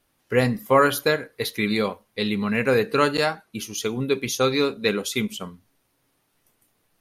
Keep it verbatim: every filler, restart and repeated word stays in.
Brent Forrester escribió "El limonero de Troya" y su segundo episodio de "Los Simpson".